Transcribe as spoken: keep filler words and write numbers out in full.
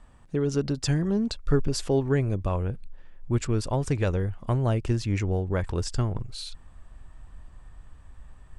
There was a determined, purposeful ring about it, which was altogether unlike his usual reckless tones.